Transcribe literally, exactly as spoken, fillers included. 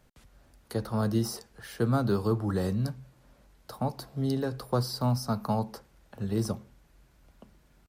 quatre-vingt-dix chemin de Reboulennes, trente mille trois cent cinquante Lézan